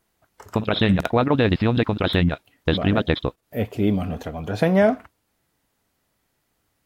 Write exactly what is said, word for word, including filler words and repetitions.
Contraseña. Cuadro de edición de contraseña. Escriba vale. texto. Escribimos nuestra contraseña.